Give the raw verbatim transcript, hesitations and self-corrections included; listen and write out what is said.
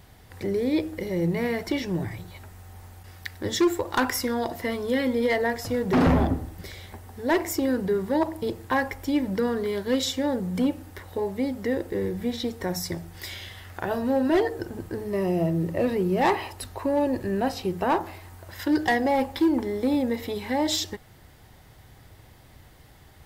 لناتج معين. نشوف action ثانية اللي هي l'action de vent. L'action de vent est active dans les régions dépourvues de végétation. عموما الرياح تكون نشطة في الأماكن اللي ما فيهاش